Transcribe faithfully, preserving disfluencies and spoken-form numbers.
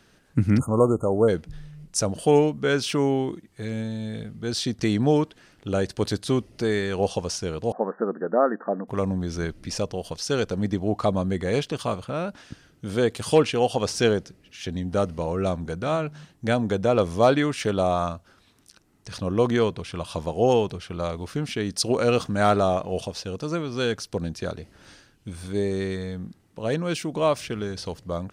mm-hmm. טכנולוגיות הווב, צמחו באיזשהו, באיזושהי תאימות להתפוצצות רוחב הסרט. רוחב הסרט גדל, התחלנו כולנו מאיזה פיסת רוחב סרט, תמיד דיברו כמה מגה יש לך וכן, וככל שרוחב הסרט שנמדד בעולם גדל, גם גדל הvalue של הטכנולוגיות או של החברות או של הגופים שייצרו ערך מעל הרוחב סרט הזה, וזה אקספוננציאלי. וראינו איזשהו גרף של סופטבנק,